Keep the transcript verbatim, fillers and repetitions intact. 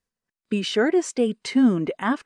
Be sure to stay tuned after